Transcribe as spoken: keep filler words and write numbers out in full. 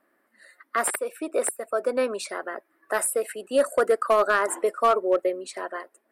از سفید استفاده نمی‌شود و سفیدی خود کاغذ به کار برده می‌شود.